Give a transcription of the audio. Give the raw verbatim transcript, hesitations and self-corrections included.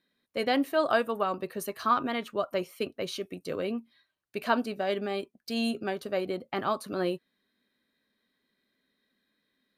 They then feel overwhelmed because they can't manage what they think they should be doing, become demotivated, and ultimately